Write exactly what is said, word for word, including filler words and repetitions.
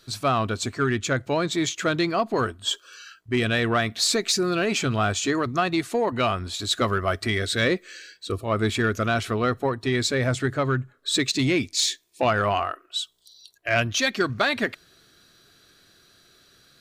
found at security checkpoints is trending upwards. B N A ranked sixth in the nation last year with ninety-four guns discovered by T S A. So far this year at the Nashville Airport, T S A has recovered sixty-eight firearms. And check your bank account.